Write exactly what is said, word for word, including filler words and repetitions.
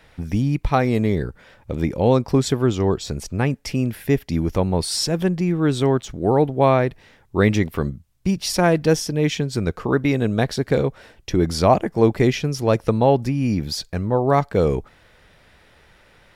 the pioneer of the all-inclusive resort since nineteen fifty, with almost seventy resorts worldwide, ranging from beachside destinations in the Caribbean and Mexico to exotic locations like the Maldives and Morocco.